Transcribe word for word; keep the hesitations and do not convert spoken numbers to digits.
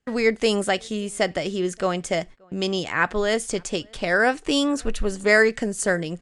weird things, like he said that he was going to Minneapolis to take care of things, which was very concerning